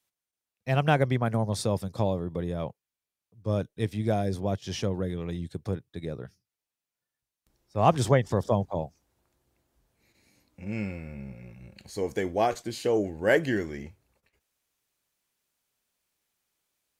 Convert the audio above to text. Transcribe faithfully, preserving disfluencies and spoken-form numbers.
And I'm not going to be my normal self and call everybody out. But if you guys watch the show regularly, you could put it together. So I'm just waiting for a phone call. Mm. So if they watch the show regularly,